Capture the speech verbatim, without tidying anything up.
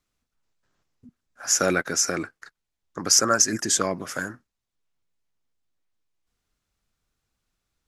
اسالك اسالك بس انا اسئلتي صعبة، فاهم؟